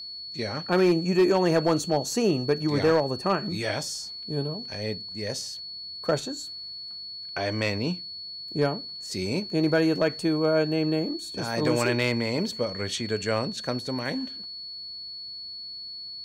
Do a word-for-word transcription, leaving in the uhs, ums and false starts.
Yeah. I mean, you only had one small scene, but you were yeah. there all the time. Yes. You know? I Yes. Crushes? I have many. Yeah. See? Anybody you'd like to uh, name names? Just I don't want to name names, but Rashida Jones comes to mind.